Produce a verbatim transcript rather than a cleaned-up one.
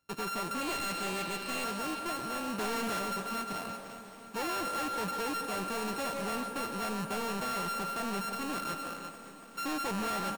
The Santana accolade will clear one point one billion dollars of capital. They are also based on going to get one point one billion dollars to fund this tenant offer. Here's a more